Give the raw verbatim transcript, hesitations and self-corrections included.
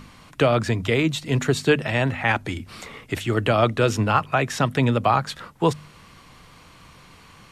Dog's engaged, interested, and happy. If your dog does not like something in the box, well,